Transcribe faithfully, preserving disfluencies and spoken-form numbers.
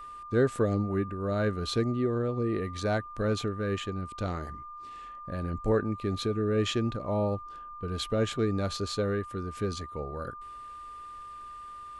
Therefrom, we derive a singularly exact preservation of time, an important consideration to all, but especially necessary for the physical work.